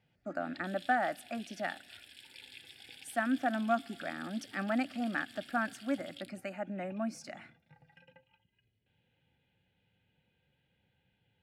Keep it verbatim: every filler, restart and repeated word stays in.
Hold on, and the birds ate it up. Some fell on rocky ground, and when it came up, the plants withered because they had no moisture.